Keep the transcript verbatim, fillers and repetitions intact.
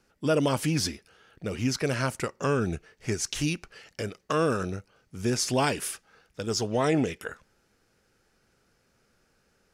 let him off easy. No, he's going to have to earn his keep and earn this life that is a winemaker.